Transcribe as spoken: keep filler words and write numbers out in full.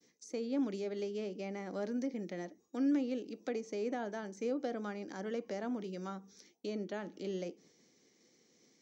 செய்ய முடியவில்லையே என வருந்துகின்றனர். உண்மையில் இப்படி செய்தால்தான் சிவபெருமானின் அருளை பெற முடியுமா என்றால் இல்லை.